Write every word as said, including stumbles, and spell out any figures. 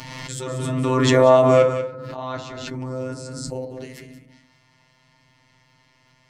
Sorunun doğru cevabı A şıkkımız oldu efendim.